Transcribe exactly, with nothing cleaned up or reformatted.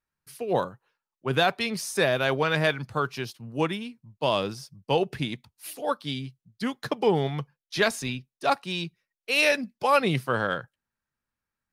four. With that being said, I went ahead and purchased Woody, Buzz, Bo Peep, Forky, Duke Kaboom, Jessie, Ducky, and Bunny for her.